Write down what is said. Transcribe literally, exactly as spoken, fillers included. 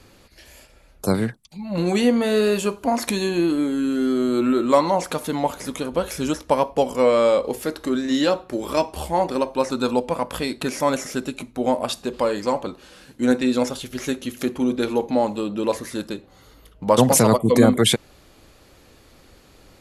T'as vu? Oui, mais je pense que euh, le- l'annonce qu'a fait Mark Zuckerberg, c'est juste par rapport euh, au fait que l'I A pourra prendre la place de développeur. Après, quelles sont les sociétés qui pourront acheter, par exemple, une intelligence artificielle qui fait tout le développement de, de la société? Bah, je Donc pense que ça ça va va quand coûter un même. peu cher.